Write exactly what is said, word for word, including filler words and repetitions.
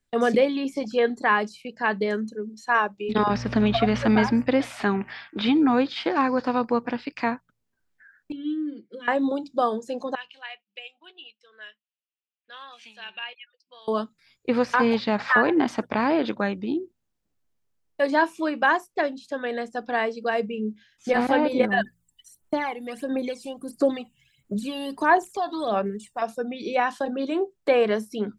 É uma Sim. delícia de entrar, de ficar dentro, sabe? Nossa, eu também tive essa mesma impressão. De noite a água tava boa pra ficar. Sim, lá é muito bom. Sem contar que lá é bem bonito, né? Nossa, Sim. a Bahia é muito boa. E você a... já foi nessa praia de Guaibim? Eu já fui bastante também nessa praia de Guaibim. Minha Sério? família. Sério, minha família tinha costume de quase todo ano. Tipo, a família, a família inteira, assim.